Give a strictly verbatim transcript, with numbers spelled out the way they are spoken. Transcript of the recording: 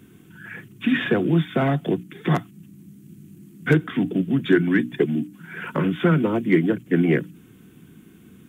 Ti se wo sa akotfa petrol gugu generator mu ansa na ade enya kenia